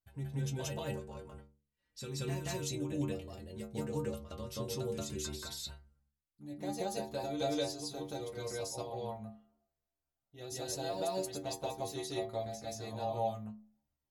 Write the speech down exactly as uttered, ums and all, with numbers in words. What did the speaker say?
nyt myös, myös painovoiman. Se oli, se oli täysin uudenlainen ja odottamaton suunta fysiikassa. Ne käsitteet yleisessä suhteellisuusteoriassa on, ja se lähestymistapa fysiikkaan, mikä siinä on,